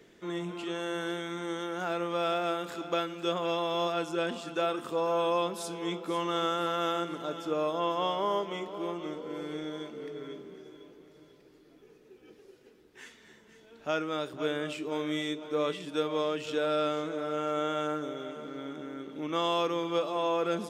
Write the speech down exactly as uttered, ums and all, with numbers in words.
که هر وقت بنده ها ازش درخواست میکنن عطا میکنه، هر وقت بهش امید داشته باشن اونا رو به آرزو